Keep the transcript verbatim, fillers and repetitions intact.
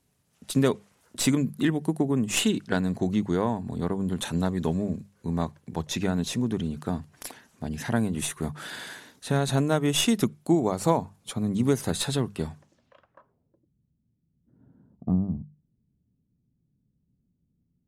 근데 지금 일 부 끝곡은 쉬라는 곡이고요. 뭐 여러분들 잔나비 너무 음악 멋지게 하는 친구들이니까 많이 사랑해 주시고요. 자, 잔나비의 쉬 듣고 와서 저는 이 부에서 다시 찾아올게요. 음.